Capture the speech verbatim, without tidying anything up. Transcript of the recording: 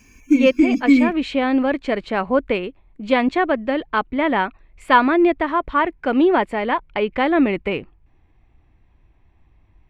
येथे अशा विषयांवर चर्चा होते ज्यांच्याबद्दल आपल्याला सामान्यतः फार कमी वाचायला ऐकायला मिळते.